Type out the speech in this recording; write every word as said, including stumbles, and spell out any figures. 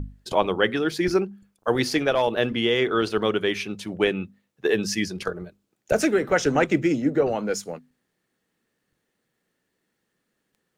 on the regular season? Are we seeing that all in N B A, or is there motivation to win the in-season tournament? That's a great question. Mikey B, you go on this one.